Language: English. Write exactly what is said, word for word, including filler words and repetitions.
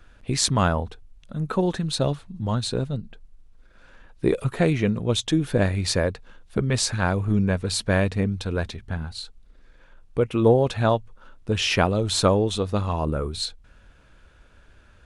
He smiled, and called himself my servant. The occasion was too fair, he said, for Miss Howe, who never spared him to let it pass. But Lord help the shallow souls of the Harlowes.